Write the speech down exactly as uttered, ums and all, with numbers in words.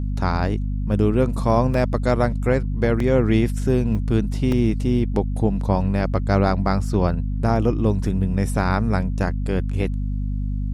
ท้ายมาดูเรื่องของแนวปะการัง Great Barrier Reef ซึ่งพื้นที่ที่ปกคลุมของแนวปะการังบางส่วนได้ลดลงถึงหนึ่งในสามหลังจากเกิดเหตุ